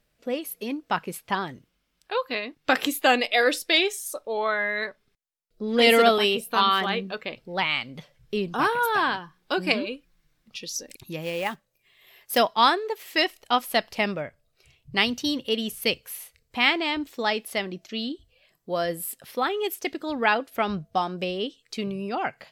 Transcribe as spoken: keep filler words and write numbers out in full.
Place in Pakistan. Okay. Pakistan airspace or literally on flight? Okay. Land in Pakistan. Ah, okay. Mm-hmm. Interesting. Yeah, yeah, yeah. So on the fifth of September, nineteen eighty-six, Pan Am Flight seventy-three was flying its typical route from Bombay to New York.